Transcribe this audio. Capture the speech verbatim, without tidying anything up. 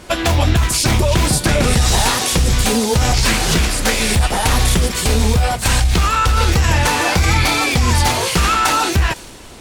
I know I'm not supposed to. I keep you up, she keeps me up. I keep you up all night, all night.